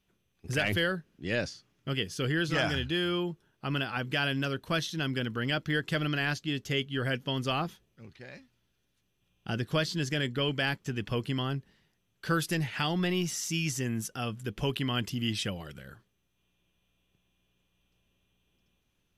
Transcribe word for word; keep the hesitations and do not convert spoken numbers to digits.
Is okay. that fair? Yes. Okay, so here's what yeah. I'm going to do. I'm gonna. I've got another question I'm going to bring up here. Kevin, I'm going to ask you to take your headphones off. Okay. Uh, the question is going to go back to the Pokemon. Kirsten, how many seasons of the Pokemon T V show are there?